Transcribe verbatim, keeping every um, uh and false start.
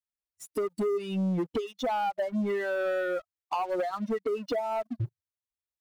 still doing your day job and your all around your day job.